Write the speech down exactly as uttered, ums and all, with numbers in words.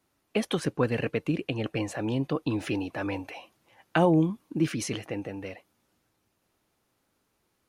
Esto se puede repetir en el pensamiento infinitamente, aún difíciles de entender.